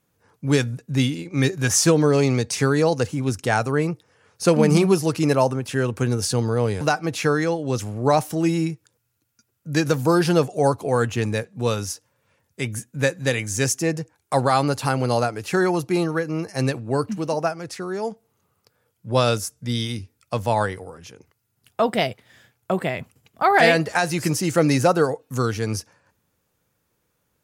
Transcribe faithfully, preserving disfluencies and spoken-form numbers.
with the the Silmarillion material that he was gathering. So when mm-hmm. he was looking at all the material to put into the Silmarillion, that material was roughly the, the version of orc origin that was ex, that that existed around the time when all that material was being written and that worked with all that material was the Avari origin. Okay. Okay. All right. And as you can see from these other versions,